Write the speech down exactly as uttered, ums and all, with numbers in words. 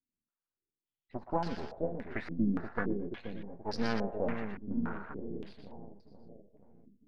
His grandson, Christine, was now